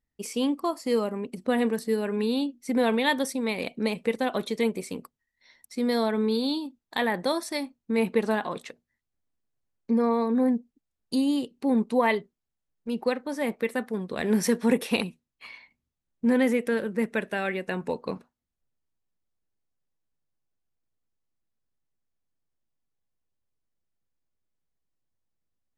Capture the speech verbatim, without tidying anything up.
Y cinco si dormí, por ejemplo, si dormí, si me dormí a las dos y media, me despierto a las ocho y treinta y cinco. Si me dormí a las doce, me despierto a las ocho. No, no, en- y puntual. Mi cuerpo se despierta puntual, no sé por qué. No necesito despertador yo tampoco.